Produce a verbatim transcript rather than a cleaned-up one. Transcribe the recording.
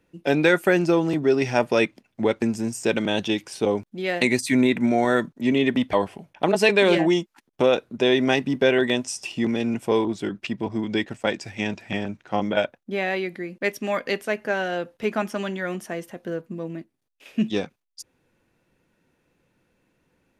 And their friends only really have like weapons instead of magic, so yeah. I guess you need more. You need to be powerful. I'm not saying they're yeah. weak, but they might be better against human foes or people who they could fight to hand-to-hand combat. Yeah, I agree. It's more. It's like a pick on someone your own size type of moment. Yeah.